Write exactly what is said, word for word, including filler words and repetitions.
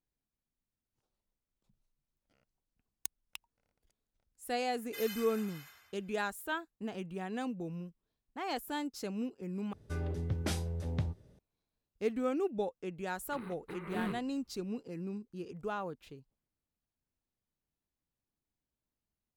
Sɛ yɛdze aduonu, aduasa na aduanan bɔ mu, na yɛsan kyɛ mu enum. Aduonu bɔ aduasa bɔ aduanan nkyɛmu enum yɛ du awotwe.